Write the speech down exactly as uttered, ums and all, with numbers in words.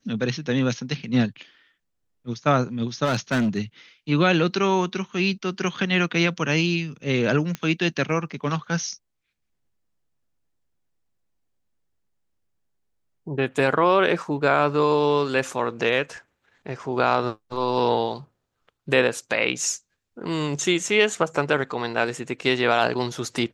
Me parece también bastante genial. Me gustaba, me gusta bastante. Igual, otro, otro jueguito, otro género que haya por ahí, eh, algún jueguito de terror que conozcas. De terror he jugado Left four Dead, he jugado Dead Space. Mm, sí, sí, es bastante recomendable si te quieres llevar algún sustito.